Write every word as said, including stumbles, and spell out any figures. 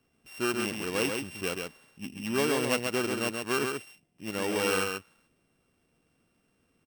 subservient relationship, you, you really only have to go to the next verse, you know, where